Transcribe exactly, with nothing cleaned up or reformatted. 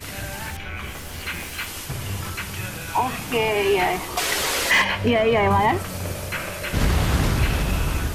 Oke, iya. Iya, iya, emang ya.